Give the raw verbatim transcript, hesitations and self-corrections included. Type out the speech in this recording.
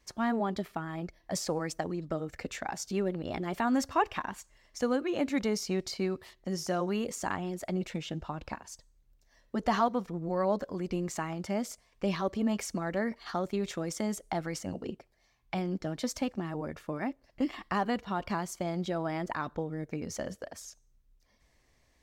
That's why I want to find a source that we both could trust, you and me. And I found this podcast. So let me introduce you to the Zoe Science and Nutrition Podcast. With the help of world-leading scientists, they help you make smarter, healthier choices every single week. And don't just take my word for it. Avid podcast fan Joanne's Apple review says this.